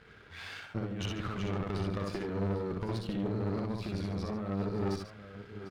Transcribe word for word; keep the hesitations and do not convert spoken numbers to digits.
jeżeli chodzi o reprezentację Polski, emocje związane z